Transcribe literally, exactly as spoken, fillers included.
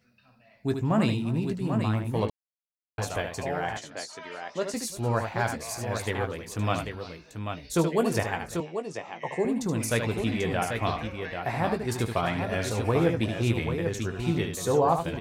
With money, you need to be mindful of aspects of your actions. Let's explore habits as they relate to money. So what is a habit? So what is a habit? According to encyclopedia dot com, a habit is defined as a way of behaving that is repeated so often